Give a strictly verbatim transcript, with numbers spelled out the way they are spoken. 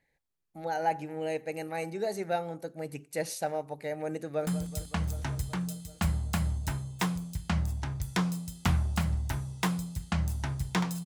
Mu- lagi mulai pengen main juga sih Bang untuk Magic Chess sama Pokemon itu Bang. Bang, bang, bang, bang, bang, bang, bang.